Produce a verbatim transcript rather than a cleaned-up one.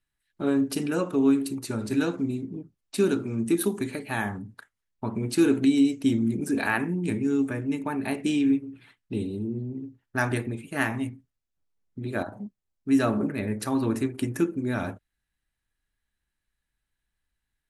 Ờ, trên lớp thôi, trên trường, trên lớp mình cũng chưa được tiếp xúc với khách hàng, hoặc chưa được đi tìm những dự án kiểu như về liên quan đến i tê để làm việc với khách hàng này. Với cả bây giờ vẫn phải trau dồi thêm kiến thức, với cả